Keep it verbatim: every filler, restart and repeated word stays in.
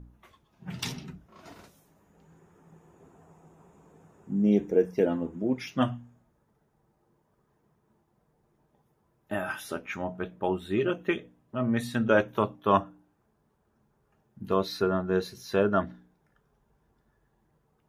Nije pretjerano bučna. Evo, sad ćemo opet pauzirati. Ja mislim da je to to do sedamdeset sedam.